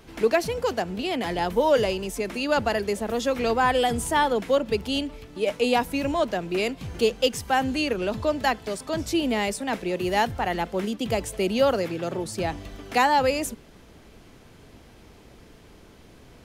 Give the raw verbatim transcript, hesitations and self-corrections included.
Lukashenko también alabó la iniciativa para el desarrollo global lanzado por Pekín y, y afirmó también que expandir los contactos con China es una prioridad para la política exterior de Bielorrusia. Cada vez